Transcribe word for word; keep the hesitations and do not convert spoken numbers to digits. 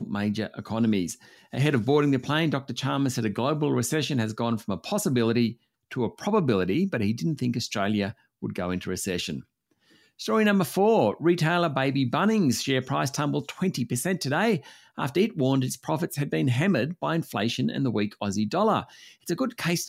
major economies. Ahead of boarding the plane, Doctor Chalmers said a global recession has gone from a possibility to a probability, but he didn't think Australia would go into recession. Story number four, retailer Baby Bunnings share price tumbled twenty percent today after it warned its profits had been hammered by inflation and the weak Aussie dollar. It's a good case